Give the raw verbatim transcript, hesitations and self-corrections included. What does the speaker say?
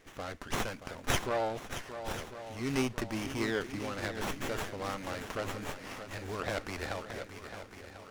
five percent don't scroll. You need to be here if you want to have a successful online presence, and we're happy to help you.